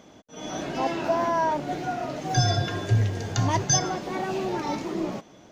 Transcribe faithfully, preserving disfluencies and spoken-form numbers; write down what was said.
मत कर मत कर मत कर